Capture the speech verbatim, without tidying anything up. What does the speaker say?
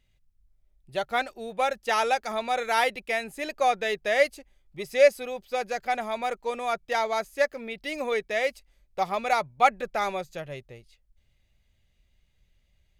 जखन उबर चालक हमर राइड कैंसिल कऽ दैत अछि, विशेष रूपसँ जखन हमर कोनो अत्यावश्यक मीटिंग होइत अछि तँ हमरा बड्ड तामस चढ़ैत अछि।